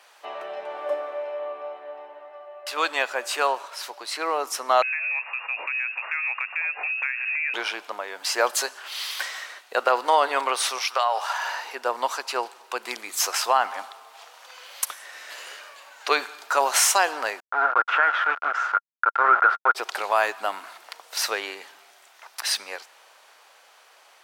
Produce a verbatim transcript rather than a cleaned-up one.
Сегодня я хотел сфокусироваться на лежит на моем сердце. Я давно о нем рассуждал и давно хотел поделиться с вами той колоссальной, глубочайшей истиной, которую Господь открывает нам в своей смерти.